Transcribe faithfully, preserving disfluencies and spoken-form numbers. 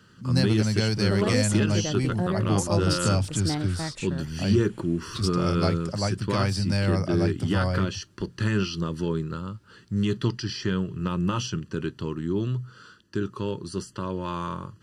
I'm never going to go there again. And like we bought other stuff just because I just I like I like the guys in there. I like the vibe. Jakaś potężna wojna nie toczy się na naszym terytorium, tylko została